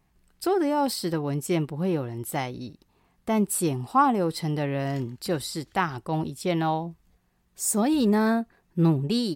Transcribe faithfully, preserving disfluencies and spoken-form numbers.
做得要死的文件不会有人在意，但简化流程的人就是大功一件哦。所以呢，努力